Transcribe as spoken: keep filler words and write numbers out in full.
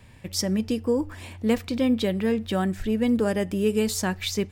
समिति को lieutenant general John फ्रीवेन द्वारा दिए गए साक्ष्य से